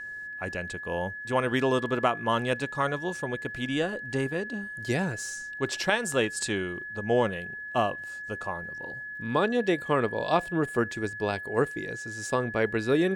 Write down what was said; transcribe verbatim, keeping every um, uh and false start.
identical. Do you want to read a little bit about Manhã de Carnaval from Wikipedia, David? Yes. Which translates to the morning of the carnival. Manhã de Carnaval, often referred to as Black Orpheus, is a song by Brazilian